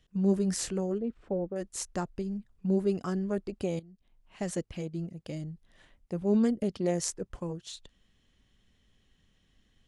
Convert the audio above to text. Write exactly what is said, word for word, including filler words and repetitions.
moving slowly forward, stopping, moving onward again, hesitating again. The woman at last approached.